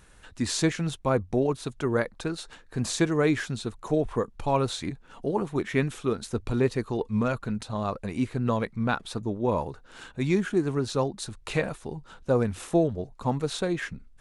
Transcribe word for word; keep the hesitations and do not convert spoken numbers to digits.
Decisions by boards of directors, considerations of corporate policy, all of which influence the political, mercantile, and economic maps of the world, are usually the results of careful, though informal, conversation.